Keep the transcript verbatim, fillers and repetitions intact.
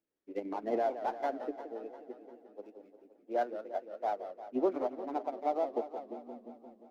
y de manera tajante puede decir un tipo de material realizado. Y bueno, la semana pasada, pues también